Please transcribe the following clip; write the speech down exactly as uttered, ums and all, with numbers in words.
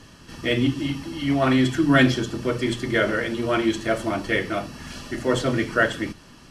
And you, you, you want to use two wrenches to put these together, and you want to use Teflon tape. Now, before somebody corrects me,